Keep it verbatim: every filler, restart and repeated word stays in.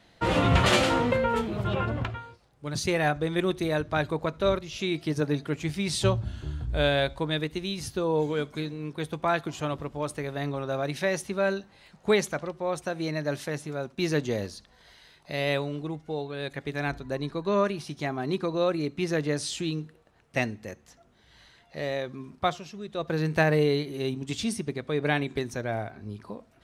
Buonasera, benvenuti al palco quattordici, Chiesa del Crocifisso. Eh, come avete visto, in questo palco ci sono proposte che vengono da vari festival. Questa proposta viene dal Festival Pisa Jazz. È un gruppo eh, capitanato da Nico Gori, si chiama Nico Gori e Pisa Jazz Swing Tentet. Eh, passo subito a presentare eh, i musicisti, perché poi i brani penserà Nico.